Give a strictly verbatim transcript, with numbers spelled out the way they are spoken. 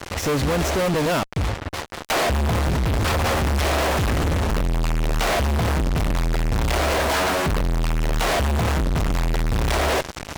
Says when standing up.